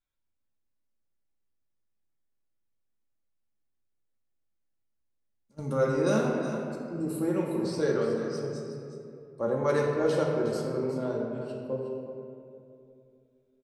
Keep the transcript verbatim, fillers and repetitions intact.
En realidad, sí, fui en un crucero, entonces paré en varias playas, pero solo en una de México.